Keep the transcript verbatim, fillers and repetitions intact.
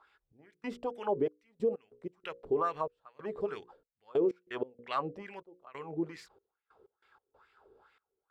নির্দিষ্ট কোনো ব্যক্তির জন্য কিছুটা ফোলাভাব স্বাভাবিক হলেও বয়স এবং ক্লান্তির মতো কারণগুলি